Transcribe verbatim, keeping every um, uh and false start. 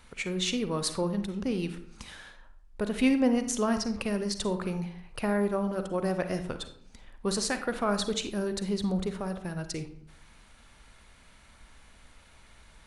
true as she was, for him to leave. But a few minutes' light and careless talking, carried on at whatever effort, was a sacrifice which he owed to his mortified vanity.